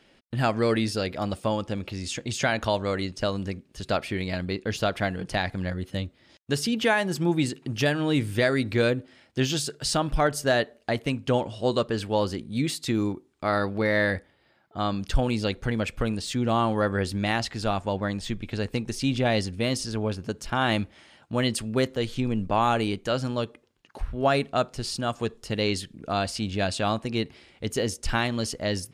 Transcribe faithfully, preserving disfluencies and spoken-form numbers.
and how Rhodey's like on the phone with him because he's he's trying to call Rhodey to tell him to, to stop shooting at him or stop trying to attack him and everything. The C G I in this movie is generally very good. There's just some parts that I think don't hold up as well as it used to, are where um, Tony's like pretty much putting the suit on wherever his mask is off while wearing the suit, because I think the C G I, as advanced as it was at the time, when it's with a human body, it doesn't look quite up to snuff with today's uh, C G I. So I don't think it it's as timeless as